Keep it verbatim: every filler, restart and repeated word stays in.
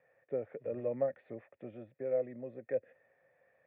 tych Lomaxów, którzy zbierali muzykę.